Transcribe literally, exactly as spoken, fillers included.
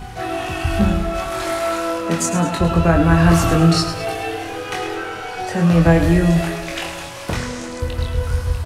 Let's not talk about my husband. Tell me about you.